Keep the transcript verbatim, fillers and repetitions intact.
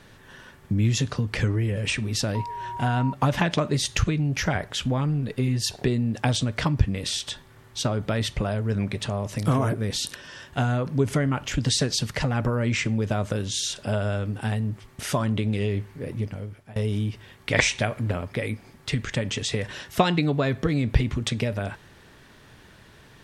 musical career, shall we say, um, I've had like these twin tracks. One is been as an accompanist, so bass player, rhythm guitar, things oh, like right. this, uh, with very much with a sense of collaboration with others um, and finding a, you know, a gestalt. No, I'm getting too pretentious here. Finding a way of bringing people together.